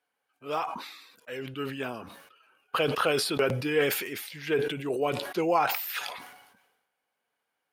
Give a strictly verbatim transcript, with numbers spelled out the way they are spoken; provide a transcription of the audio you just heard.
Là, elle devient prêtresse de la déesse et sujette du roi Thoas.